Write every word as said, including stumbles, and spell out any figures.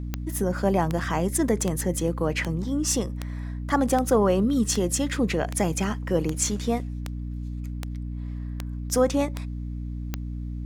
妻子和两个孩子的检测结果呈阴性，他们将作为密切接触者在家隔离七天。昨天